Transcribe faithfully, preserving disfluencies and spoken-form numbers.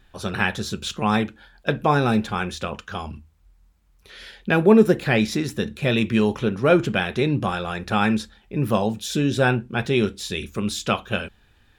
on how to subscribe at byline times dot com. Now, one of the cases that Kelly Bjorklund wrote about in Byline Times involved Susan Mattiuzzi from Stockholm.